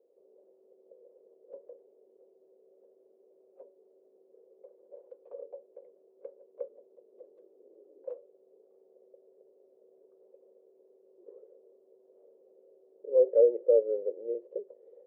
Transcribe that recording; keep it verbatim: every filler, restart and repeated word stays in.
It won't go any further in than it needs to.